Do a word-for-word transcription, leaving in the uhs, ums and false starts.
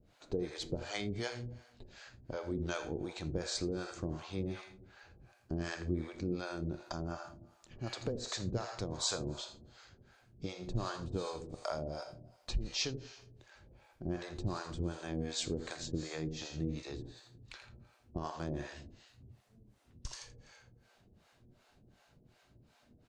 Steve's behaviour. Uh, we know what we can best learn from here, and we would learn uh, how to best conduct ourselves in times of uh, tension and in times when there is reconciliation needed. Amen.